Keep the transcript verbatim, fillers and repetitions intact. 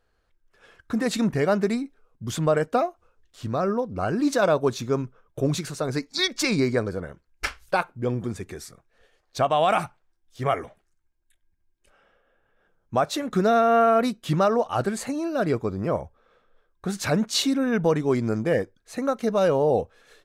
근데 지금 대관들이 무슨 말 했다? 기말로 날리자라고 지금 공식 석상에서 일제히 얘기한 거잖아요. 딱 명분색했어. 잡아와라! 기말로. 마침 그날이 기말로 아들 생일날이었거든요. 그래서 잔치를 벌이고 있는데 생각해봐요.